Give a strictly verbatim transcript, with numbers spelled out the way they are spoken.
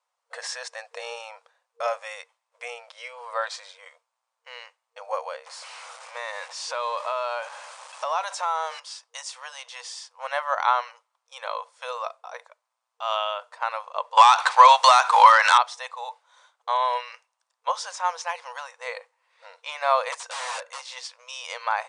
consistent theme of it being you versus you? Mm. In what ways? Man, so uh, a lot of times it's really just whenever I'm, you know, feel like uh, kind of a block, roadblock, or an obstacle, um, most of the time it's not even really there. Mm. You know, it's uh, it's just me in my